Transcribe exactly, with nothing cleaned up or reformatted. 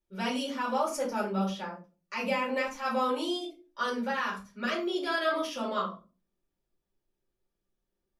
ولی حواستان باشد اگر نتوانید آن وقت من میدانم و شما.